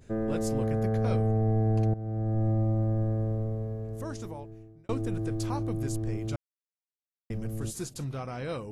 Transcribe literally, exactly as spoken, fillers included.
Let's look at the code. First of all, note that at the top of this page, I have a statement for system dot I O